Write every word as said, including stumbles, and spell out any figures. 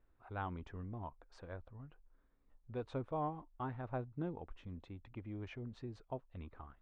allow me to remark, Sir Ethelred, that so far I have had no opportunity to give you assurances of any kind.